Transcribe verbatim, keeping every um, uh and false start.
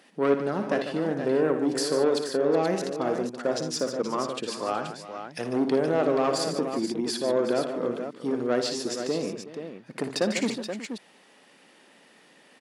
Were it not that here and there a weak soul is paralyzed by the presence of the monstrous lie, and we dare not allow sympathy to be swallowed up or even righteous disdain, a contemptuous